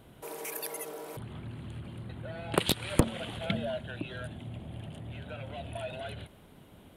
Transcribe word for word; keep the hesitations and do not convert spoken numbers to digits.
Uh, we have a kayaker here. He's going to run my life.